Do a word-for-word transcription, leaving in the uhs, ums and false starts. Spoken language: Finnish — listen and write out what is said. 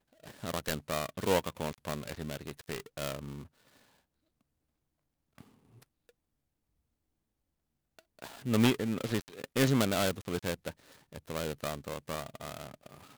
rakentaa ruokakontan esimerkiksi äm, no, mi, no siis ensimmäinen ajatus oli se, että, että laitetaan tuota, ää,